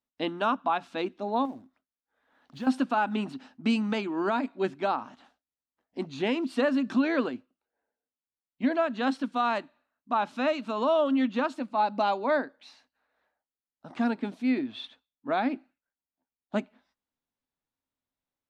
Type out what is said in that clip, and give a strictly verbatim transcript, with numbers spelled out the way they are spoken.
and not by faith alone. Justified means being made right with God. And James says it clearly. You're not justified by faith alone, you're justified by works. I'm kind of confused, right? Like,